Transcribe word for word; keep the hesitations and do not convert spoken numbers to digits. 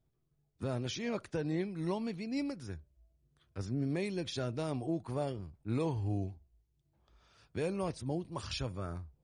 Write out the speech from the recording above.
והאנשים הקטנים לא מבינים את זה. אז ממילא כשאדם הוא כבר לא הוא, ואין לו עצמאות מחשבה,